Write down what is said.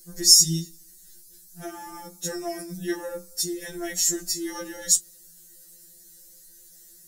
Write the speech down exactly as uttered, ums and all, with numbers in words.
obviously uh, turn on your T V and make sure the audio is